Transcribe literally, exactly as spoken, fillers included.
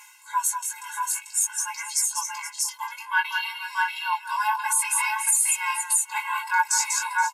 Processing, processing, like I just told her, money, money, money, money, go out, I see, I see, I got you, I got